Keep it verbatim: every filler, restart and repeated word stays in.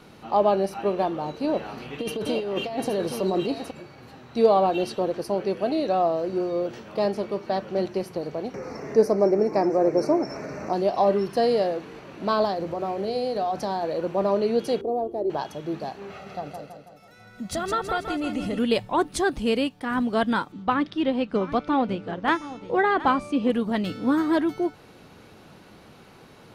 awareness programme भएको थियो त्यसपछि यो क्यान्सरहरु सम्बन्धी त्यो अवेरनेस गरेको छौं त्यो पनि र यो क्यान्सरको प्यापमेल टेस्टहरु पनि त्यो सम्बन्धी पनि काम गरेको छौं अनि अरु चाहिँ मालाहरु बनाउने र अचारहरु बनाउने यो चाहिँ प्रभावकारी भएको छ दुईटा काम चाहिँ जनप्रतिनिधिहरूले अझ धेरै काम गर्न बाँकी रहेको बताउँदै गर्दा ओडावासीहरू भने उहाँहरूको